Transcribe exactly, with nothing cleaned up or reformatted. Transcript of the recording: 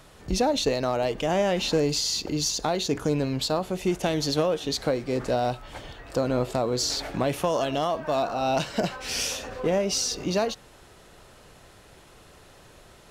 He's actually an alright guy, actually. He's, he's actually cleaned them himself a few times as well, which is quite good. Uh, don't know if that was my fault or not, but uh, yeah, he's, he's actually...